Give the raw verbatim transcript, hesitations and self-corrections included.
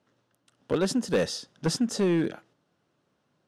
But listen to this. Listen to